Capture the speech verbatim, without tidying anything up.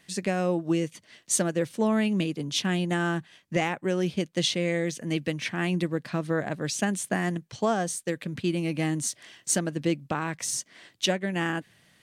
years ago with some of their flooring made in China. That really hit the shares, and they've been trying to recover ever since then. Plus, they're competing against some of the big box juggernauts.